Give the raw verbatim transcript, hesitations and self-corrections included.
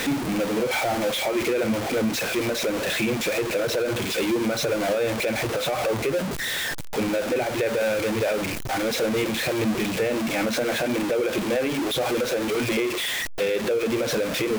كنا بنروح انا واصحابي كده لما كنا مسافرين مثلا تخييم في حته مثلا في الفيوم مثلا او ايا كان حته صحراء وكده، كنا بنلعب لعبه جميله قوي. يعني مثلا ايه بنخمن بلدان، يعني مثلا اخمن دوله في دماغي وصاحبي مثلا يقول لي ايه الدوله دي مثلا فين